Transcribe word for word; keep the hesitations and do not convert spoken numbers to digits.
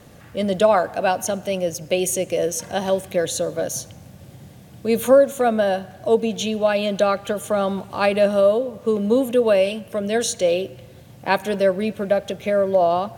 in the dark about something as basic as a healthcare service. We've heard from a O B G Y N doctor from Idaho who moved away from their state after their reproductive care law